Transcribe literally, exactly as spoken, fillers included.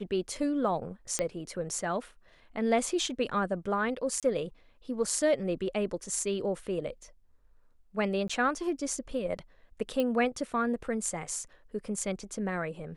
should be too long, said he to himself. Unless he should be either blind or silly, he will certainly be able to see or feel it. When the enchanter had disappeared, the king went to find the princess, who consented to marry him.